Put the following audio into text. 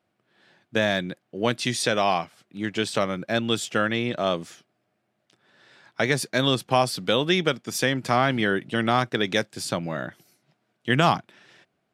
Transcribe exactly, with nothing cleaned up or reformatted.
then once you set off, you're just on an endless journey of, I guess, endless possibility, but at the same time, you're you're not going to get to somewhere. You're not.